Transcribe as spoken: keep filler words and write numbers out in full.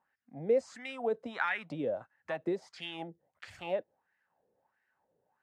miss me with the idea that this team can't